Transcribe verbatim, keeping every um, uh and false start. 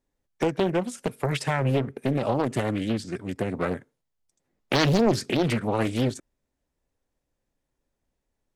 That, that, that was the first time he ever, and the only time he used it, we think about it. And he was injured while he used it.